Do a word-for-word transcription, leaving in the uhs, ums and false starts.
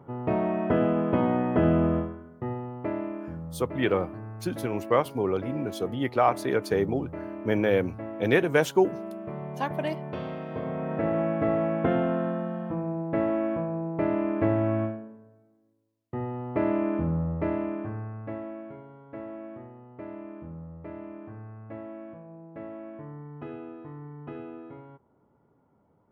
Så bliver der tid til nogle spørgsmål og lignende, så vi er klar til at tage imod. Men øh, Annette, værsgo. Tak for det.